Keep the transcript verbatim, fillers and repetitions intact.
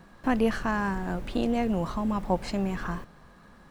สวัสดีค่ะพี่เรียกหนูเข้ามาพบใช่ไหมคะ